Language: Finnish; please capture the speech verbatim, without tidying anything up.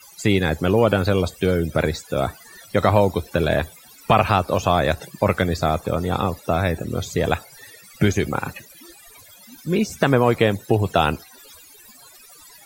siinä, että me luodaan sellaista työympäristöä, joka houkuttelee parhaat osaajat organisaatioon ja auttaa heitä myös siellä pysymään. Mistä me oikein puhutaan